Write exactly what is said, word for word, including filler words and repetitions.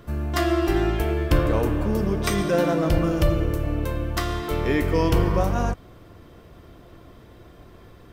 Qualcuno ti darà la mano e con un bacio